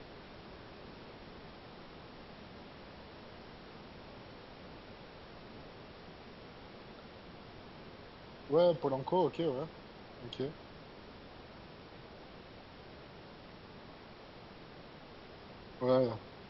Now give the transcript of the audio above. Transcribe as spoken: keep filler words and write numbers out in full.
Ouais, Polanco, ok, ouais. Ok. Ouais.